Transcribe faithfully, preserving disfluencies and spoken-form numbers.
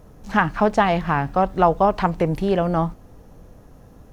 ค่ะเข้าใจค่ะก็เราก็ทำเต็มที่แล้วเนาะ